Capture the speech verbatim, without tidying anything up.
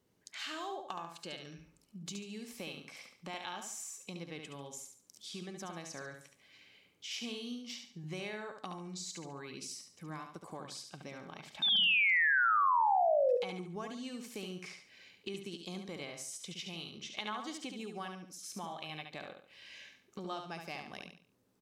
How often do you think that us individuals, humans on this earth, change their own stories throughout the course of their lifetime? And what do you think is the impetus to change? And I'll just give you one small anecdote. Love my family.